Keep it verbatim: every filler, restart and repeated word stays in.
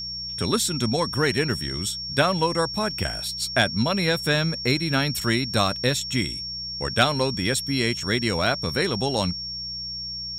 To listen to more great interviews, download our podcasts at money f m eight nine three dot s g or download the S B H radio app available on